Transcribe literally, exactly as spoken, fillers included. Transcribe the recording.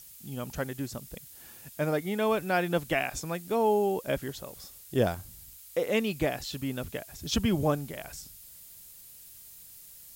you know, I'm trying to do something. And they're like, you know what? Not enough gas. I'm like, go F yourselves. Yeah. A- any gas should be enough gas. It should be one gas.